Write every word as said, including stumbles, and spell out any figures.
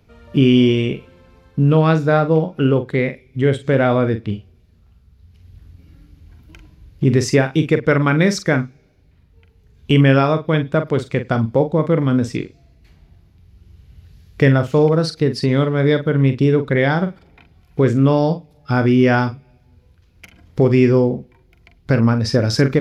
y no has dado lo que yo esperaba de ti. Y decía, y que permanezcan. Y me daba cuenta pues que tampoco ha permanecido. Que en las obras que el Señor me había permitido crear, pues no había podido permanecer, hacer que